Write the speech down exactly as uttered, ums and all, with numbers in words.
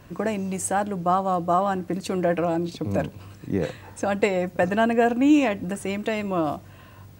కూడా ఇన్నిసార్లు బావా బావా అని పిలిచి ఉండడు అని చెప్తారు. సో అంటే పెద్దనాన్నగారిని అట్ ద సేమ్ టైం